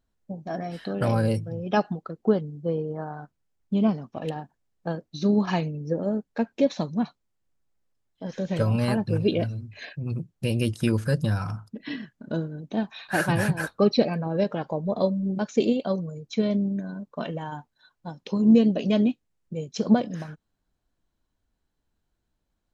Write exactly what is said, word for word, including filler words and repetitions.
Dạo này tôi lại Rồi. mới đọc một cái quyển về ờ, như này là gọi là ờ, du hành giữa các kiếp sống à. Ờ, tôi thấy Trời, nó khá nghe là thú vị đấy. nghe nghe chiều phết nhờ. Ờ, tức là đại khái là câu chuyện là nói về là có một ông bác sĩ, ông ấy chuyên ờ, gọi là ờ, thôi miên bệnh nhân ấy để chữa bệnh bằng